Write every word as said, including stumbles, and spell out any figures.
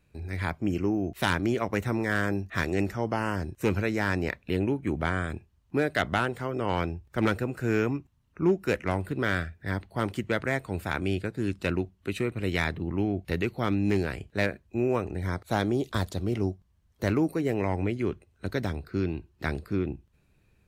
นะครับมีลูกสามีออกไปทำงานหาเงินเข้าบ้านส่วนภรรยาเนี่ยเลี้ยงลูกอยู่บ้านเมื่อกลับบ้านเข้านอนกำลังเคลิ้มๆลูกเกิดร้องขึ้นมานะครับความคิดแวบแรกของสามีก็คือจะลุกไปช่วยภรรยาดูลูกแต่ด้วยความเหนื่อยและง่วงนะครับสามีอาจจะไม่ลุกแต่ลูกก็ยังร้องไม่หยุดแล้วก็ดังขึ้นดังขึ้น